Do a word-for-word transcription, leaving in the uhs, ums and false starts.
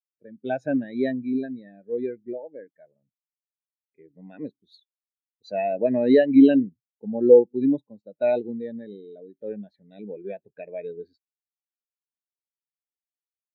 reemplazan a Ian Gillan y a Roger Glover, cabrón. Que no mames, pues. O sea, bueno, Ian Gillan, como lo pudimos constatar algún día en el Auditorio Nacional, volvió a tocar varias veces.